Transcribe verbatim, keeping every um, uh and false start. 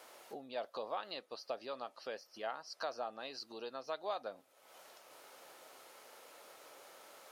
Umiarkowanie postawiona kwestia skazana jest z góry na zagładę